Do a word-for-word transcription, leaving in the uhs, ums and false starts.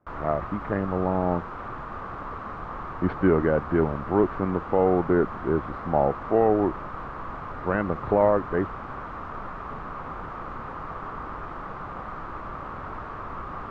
Uh, he came along. You still got Dylan Brooks in the fold. There, there's a small forward. Brandon Clark. They